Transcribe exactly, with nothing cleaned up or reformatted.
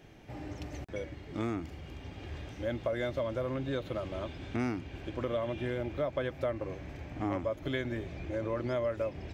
నేను పదిహేను సంవత్సరాల నుంచి చేస్తున్నా. ఇప్పుడు రామకి అప్ప చెప్తా అంటారు బతుకులేంది, నేను రోడ్డు మీద పడ్డాం.